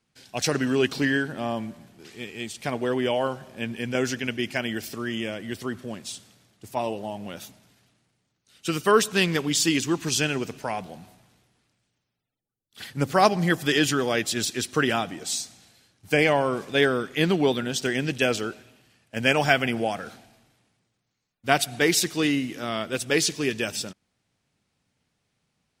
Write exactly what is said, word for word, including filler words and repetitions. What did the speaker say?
I'll try to be really clear. Um, it's kind of where we are, and, and those are going to be kind of your three uh, your three points to follow along with. So the first thing that we see is we're presented with a problem. And the problem here for the Israelites is, is pretty obvious. They are, they are in the wilderness, they're in the desert, and they don't have any water. That's basically, uh, that's basically a death sentence.